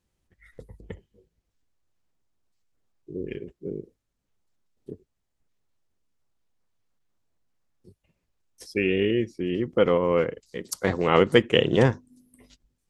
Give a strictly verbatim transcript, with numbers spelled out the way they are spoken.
Eh, eh, sí, sí, pero eh, es un ave pequeña.